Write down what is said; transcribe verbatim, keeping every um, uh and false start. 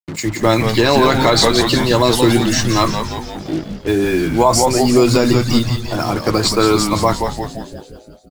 Çünkü ben genel olarak karşımdakinin yalan söylediğini düşünmem. Ee, bu aslında iyi bir özellik değil. Yani arkadaşlar arasında bak